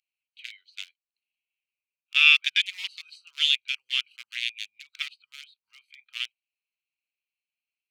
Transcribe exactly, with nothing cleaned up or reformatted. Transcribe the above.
to your site. Um, and then you also, this is a really good one for bringing in new customers, roofing con